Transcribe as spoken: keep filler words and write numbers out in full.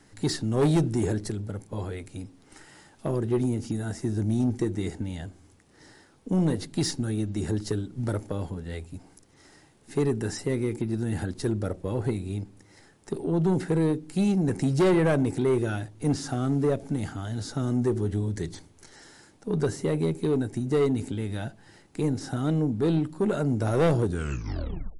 किस नौईयत की हलचल बरपा होएगी और जिहड़ियां चीज़ां असीं ज़मीन ते देखने हैं उन्हां च किस नौईयत की हलचल बरपा हो जाएगी। फिर दस्सिया गया कि जदों हलचल बरपा होएगी तो उदों फिर की नतीजा जिहड़ा निकलेगा इंसान दे अपने हाँ इंसान दे वजूद विच, तो दस्सिया गया कि वह नतीजा ये निकलेगा कि इंसान नूं बिल्कुल अंदाज़ा हो जाएगा